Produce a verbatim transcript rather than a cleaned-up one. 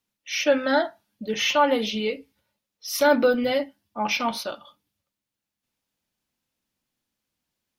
Chemin de Champ-Légier, Saint-Bonnet-en-Champsaur